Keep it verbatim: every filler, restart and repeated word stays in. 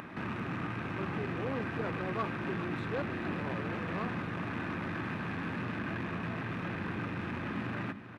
Åh, jävla vattenutsläpp har det, va?